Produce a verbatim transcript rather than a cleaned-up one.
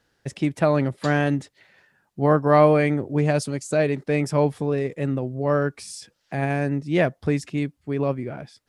Keep telling a friend. We're growing. We have some exciting things, hopefully, in the works. And yeah, please keep, we love you guys.